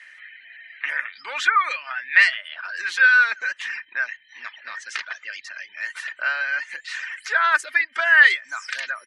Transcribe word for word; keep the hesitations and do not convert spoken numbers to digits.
Bonjour, mère. Je... Non, non, non, ça c'est pas terrible, ça. Euh... Tiens, ça fait une paye. Non, alors...